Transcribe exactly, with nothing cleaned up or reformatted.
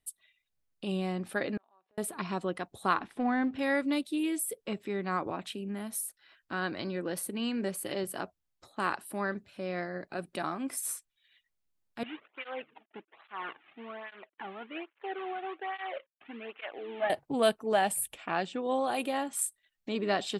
And for in the office, I have like a platform pair of Nikes. If you're not watching this um, and you're listening, this is a platform pair of Dunks. I just feel like the platform elevates it a little bit to make it le- look less casual, I guess. Maybe that's just